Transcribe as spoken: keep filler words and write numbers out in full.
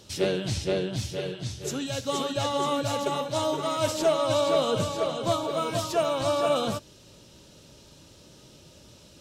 توی گویان عجب غوغا شد غوغا شد